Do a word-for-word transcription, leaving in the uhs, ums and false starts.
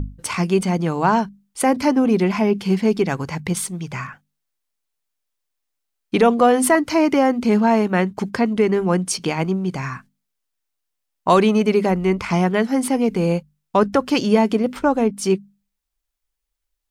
자기 자녀와 산타놀이를 할 계획이라고 답했습니다. 이런 건 산타에 대한 대화에만 국한되는 원칙이 아닙니다. 어린이들이 갖는 다양한 환상에 대해 어떻게 이야기를 풀어갈지